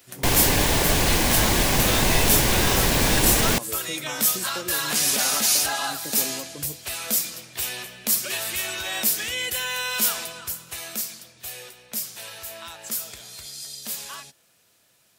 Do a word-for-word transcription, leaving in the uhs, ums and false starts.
পরিবর্তন হচ্ছে।